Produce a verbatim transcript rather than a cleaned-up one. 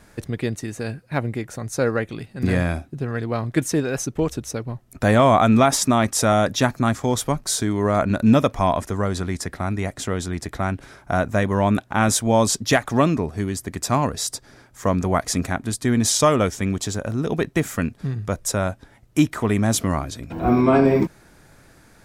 McGinty is uh, having gigs on so regularly, and they're, yeah. they're doing really well. And good to see that they're supported so well. They are. And last night, uh, Jackknife Horsebox, who were uh, n- another part of the Rosalita clan, the ex-Rosalita clan, uh, they were on, as was Jack Rundle, who is the guitarist from the Waxing Captors, doing a solo thing, which is a little bit different, mm. but uh, equally mesmerising. Um, my name